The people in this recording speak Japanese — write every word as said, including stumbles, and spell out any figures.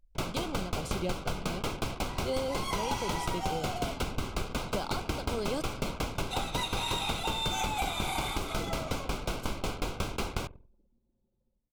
ゲームの中で知り合ったのね。で、やりとりしてて、で、会った頃やっ